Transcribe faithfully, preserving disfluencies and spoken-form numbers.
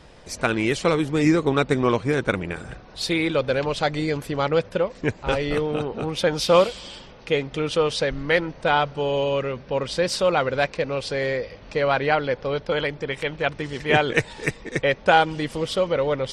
Stan, y eso lo habéis medido con una tecnología determinada. Sí, lo tenemos aquí encima nuestro. Hay un, un sensor que incluso segmenta por, por sexo. La verdad es que no sé qué variables, todo esto de la inteligencia artificial es tan difuso, pero bueno,